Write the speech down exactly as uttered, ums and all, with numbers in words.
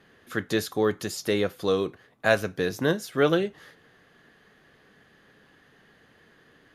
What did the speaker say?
for Discord to stay afloat as a business, really.